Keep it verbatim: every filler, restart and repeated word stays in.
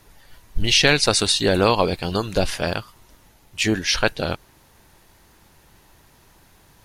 Michel s'associe alors avec un homme d'affaires, Jules Schreter.